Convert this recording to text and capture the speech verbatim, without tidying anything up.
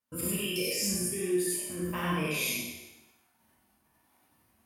Lee Dixon Blues from the foundation.